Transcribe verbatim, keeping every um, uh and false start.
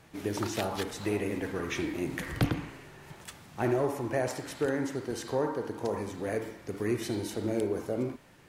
Business Objects Data Integration, Incorporated. I know from past experience with this court that the court has read the briefs and is familiar with them.